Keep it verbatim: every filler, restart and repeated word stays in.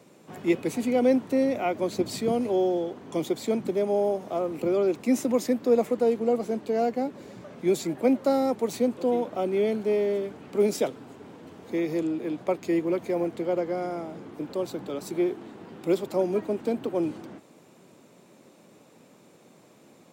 Y específicamente a Concepción o Concepción tenemos alrededor del quince por ciento de la flota vehicular va a ser entregada acá y un cincuenta por ciento a nivel de provincial, que es el, el parque vehicular que vamos a entregar acá en todo el sector. Así que por eso estamos muy contentos con